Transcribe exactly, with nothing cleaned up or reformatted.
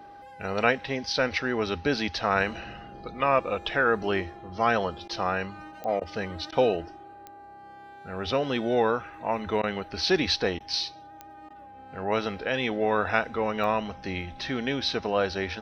Now, the nineteenth century was a busy time, but not a terribly violent time, all things told. There was only war ongoing with the city-states. There wasn't any war ha going on with the two new civilizations